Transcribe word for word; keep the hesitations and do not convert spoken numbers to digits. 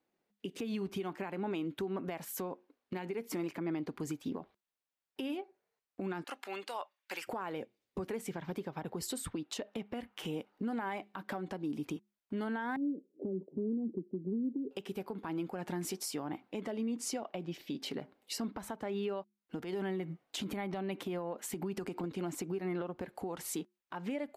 e che aiutino a creare momentum verso nella direzione del cambiamento positivo. E un altro punto per il quale potresti far fatica a fare questo switch è perché non hai accountability, non hai qualcuno che ti guidi e che ti accompagna in quella transizione, e dall'inizio è difficile. Ci sono passata io, lo vedo nelle centinaia di donne che ho seguito, che continuo a seguire nei loro percorsi. Avere